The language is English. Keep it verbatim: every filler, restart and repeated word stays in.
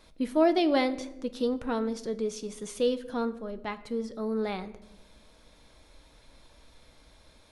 Before they went, the king promised Odysseus a safe convoy back to his own land.